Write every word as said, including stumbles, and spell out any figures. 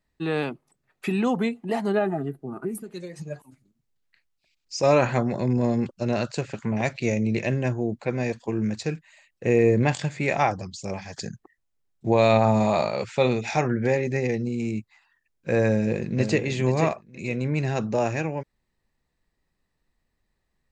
ال- في اللوبي نحن لا نعرفها، أليس كذلك يا أخي؟ صراحة م- م- أنا أتفق معك، يعني لأنه كما يقول المثل آه، ما خفي أعظم صراحة. و فالحرب الباردة يعني آه، آه، نتائج نتائجها يعني منها الظاهر